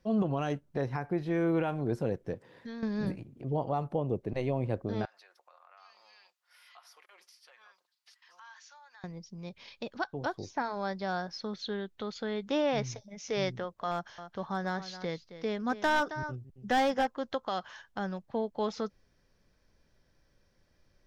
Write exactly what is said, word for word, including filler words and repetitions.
ポンドもらいってひゃくじゅうグラムぐらい、それって。うんうん。ワンポンドってね、よんひゃくうん。うんうん。何十とかだから。あ、それよりちっちゃいなと思って。ああ、そうなんですね。え、わ、わきそうそうそさんはじゃあ、そうすると、それう。うでん。先生うん。とかと話してって、またうん。うん。大学とか、あの、高校卒